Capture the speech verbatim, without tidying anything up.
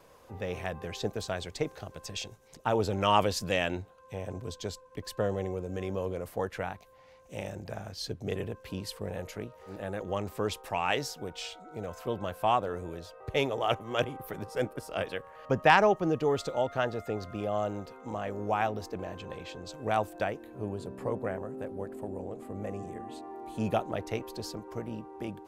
They had their synthesizer tape competition. I was a novice then and was just experimenting with a Mini Moog and a four track, and uh, submitted a piece for an entry. And it won first prize, which, you know, thrilled my father, who was paying a lot of money for the synthesizer. But that opened the doors to all kinds of things beyond my wildest imaginations. Ralph Dyke, who was a programmer that worked for Roland for many years, he got my tapes to some pretty big